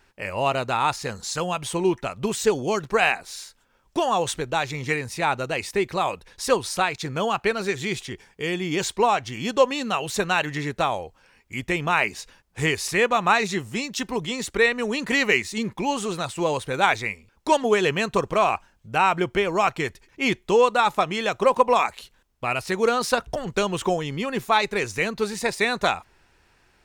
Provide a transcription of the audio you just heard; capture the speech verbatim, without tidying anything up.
É hora da ascensão absoluta do seu WordPress. Com a hospedagem gerenciada da Stay Cloud, seu site não apenas existe, ele explode e domina o cenário digital. E tem mais, receba mais de vinte plugins premium incríveis, inclusos na sua hospedagem, como o Elementor Pro, W P Rocket e toda a família CrocoBlock. Para a segurança, contamos com o Immunify trezentos e sessenta.